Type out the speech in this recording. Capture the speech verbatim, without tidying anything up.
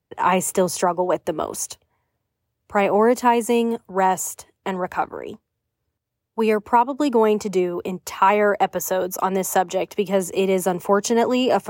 I still struggle with the most. Prioritizing rest and recovery. We are probably going to do entire episodes on this subject because it is unfortunately a,